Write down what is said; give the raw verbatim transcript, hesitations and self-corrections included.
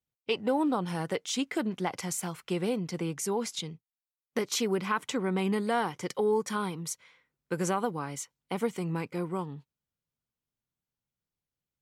It dawned on her that she couldn't let herself give in to the exhaustion, that she would have to remain alert at all times, because otherwise everything might go wrong.